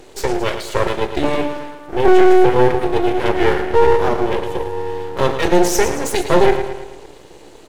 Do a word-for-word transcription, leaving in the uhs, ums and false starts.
So like starting at D, major third, and then you have your harmonic fifth. Um, and then same as the other